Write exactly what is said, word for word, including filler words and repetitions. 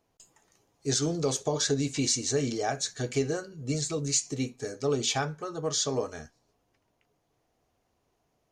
És un dels pocs edificis aïllats que queden dins del districte de l'Eixample de Barcelona.